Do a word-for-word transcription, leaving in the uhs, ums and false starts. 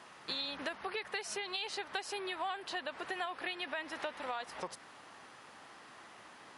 I dopóki ktoś silniejszy w to się nie łączy, dopóty na Ukrainie będzie to trwać. To